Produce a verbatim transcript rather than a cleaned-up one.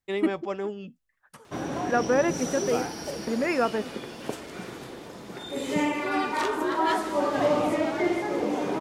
y me pone un... Lo peor es que yo te... Primero iba a pensar...